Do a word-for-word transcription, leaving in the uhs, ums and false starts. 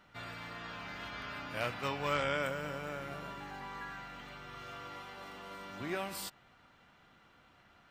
at the well. We are